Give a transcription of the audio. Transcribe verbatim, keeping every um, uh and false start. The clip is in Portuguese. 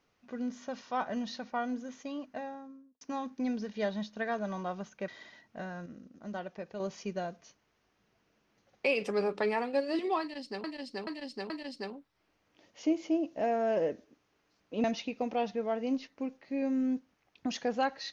por nos, safa- nos safarmos assim, ahm, senão tínhamos a viagem estragada, não dava sequer ahm, andar a pé pela cidade. Ei, também apanharam grandes molhas, não? Molhas, não, molhas, não, molhas, não. Sim, sim, ah, e tivemos que ir comprar os gabardines porque hum, os casacos